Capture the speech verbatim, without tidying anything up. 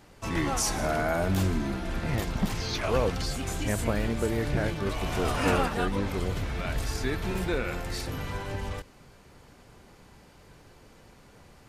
Man, scrubs. Can't play anybody attack this with their, their usual. Like sitting ducks.